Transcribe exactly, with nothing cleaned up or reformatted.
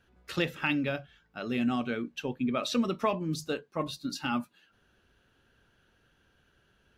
cliffhanger, uh, Leonardo talking about some of the problems that Protestants have